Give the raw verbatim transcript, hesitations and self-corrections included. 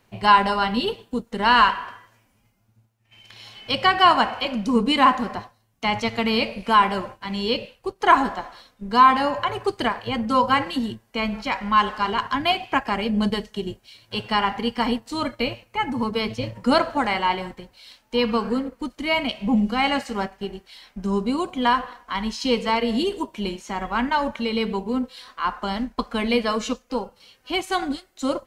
गाढव आणि कुत्रा. एका गावात एक धोबी राहत होता. त्याच्याकडे एक गाढव आणि एक कुत्रा होता. गाढव आणि कुत्रा या दोघांनीही त्यांच्या मालकाला अनेक प्रकारे मदत केली. एका रात्री काही चोरटे त्या धोब्याचे घर फोडायला आले होते. ते बघून कुत्र्याने भुंकायला सुरुवात केली. धोबी उठला आणि शेजारीही उठले. सर्वांना उठलेले बघून आपण पकडले जाऊ शकतो हे समजून चोर